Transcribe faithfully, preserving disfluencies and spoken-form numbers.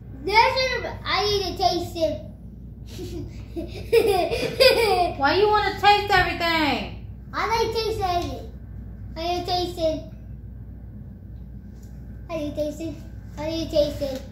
I need to taste it. Why you want to taste everything? I like tasting it. I need to taste it. I need to taste it. I need to taste it.